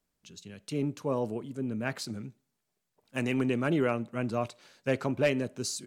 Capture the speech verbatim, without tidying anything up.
just, you know, ten, twelve, or even the maximum. And then when their money run, runs out, they complain that this